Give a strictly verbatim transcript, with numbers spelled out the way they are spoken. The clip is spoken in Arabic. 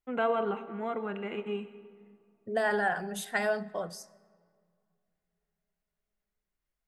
ده ولا حمار ولا ايه؟ لا لا، مش حيوان خالص.